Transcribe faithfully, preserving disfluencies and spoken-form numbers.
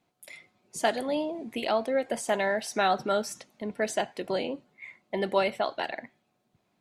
Suddenly, the elder at the center smiled most imperceptibly, and the boy felt better.